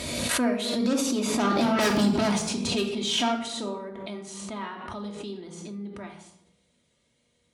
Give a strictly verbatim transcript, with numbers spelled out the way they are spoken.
First, Odysseus thought it might be best to take his sharp sword and stab Polyphemus in the breast.